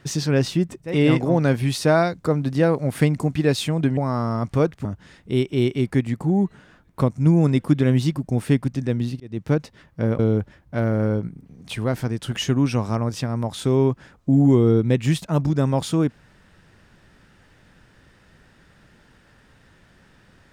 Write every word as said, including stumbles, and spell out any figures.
C'est sur la suite. Et, et en gros, on a vu ça comme de dire, on fait une compilation de un, un pote. Et, et, et que du coup, quand nous, on écoute de la musique ou qu'on fait écouter de la musique à des potes, euh, euh, euh, tu vois, faire des trucs chelous, genre ralentir un morceau ou euh, mettre juste un bout d'un morceau et